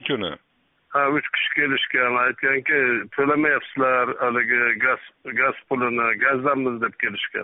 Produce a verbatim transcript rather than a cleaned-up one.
kuni uch kishi kelishgan, aytganki to'lamayapsizlar haligi gaz gaz pulini, gazdamiz deb kelishgan.